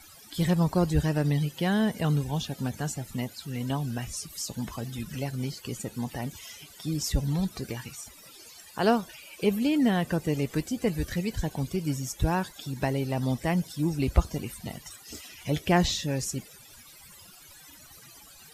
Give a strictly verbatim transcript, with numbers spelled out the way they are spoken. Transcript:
qui rêve encore du rêve américain et en ouvrant chaque matin sa fenêtre sous l'énorme massif sombre du Glernich, qui est cette montagne qui surmonte Garis. Alors, Evelyne, quand elle est petite, elle veut très vite raconter des histoires qui balayent la montagne, qui ouvrent les portes et les fenêtres. Elle cache ses